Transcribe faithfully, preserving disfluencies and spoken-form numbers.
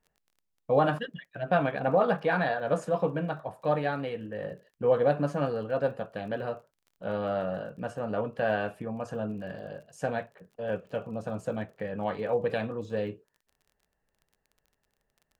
هو انا فاهمك انا فاهمك انا بقول لك يعني انا بس باخد منك افكار يعني ل- لوجبات مثلا للغدا انت بتعملها. آه مثلا لو انت في يوم مثلا آه، سمك، آه بتاكل مثلا سمك آه، نوع ايه او بتعمله ازاي؟